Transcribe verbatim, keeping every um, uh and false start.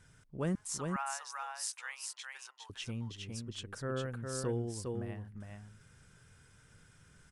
Whence arise those strange visible changes which occur in the soul of man.